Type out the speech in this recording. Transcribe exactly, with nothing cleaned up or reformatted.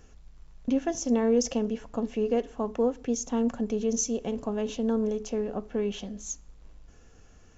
Different scenarios can be configured for both peacetime contingency and conventional military operations.